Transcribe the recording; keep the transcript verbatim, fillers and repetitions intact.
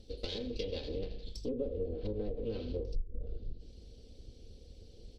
phải một cái dạng nhé. Như vậy là hôm nay cũng làm một